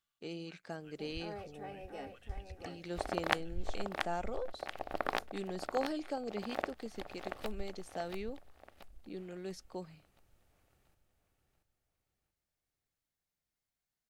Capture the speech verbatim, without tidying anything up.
el Alright, trying cangrejo, again, trying again. y los tienen en tarros, y uno escoge el cangrejito que se quiere comer, está vivo, y uno lo escoge.